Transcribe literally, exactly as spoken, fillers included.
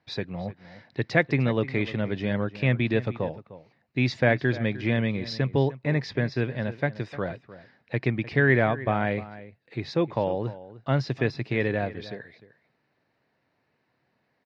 signal, detecting the location of a jammer can be difficult. These factors make jamming a simple, inexpensive, and effective threat that can be carried out by a so-called unsophisticated adversary.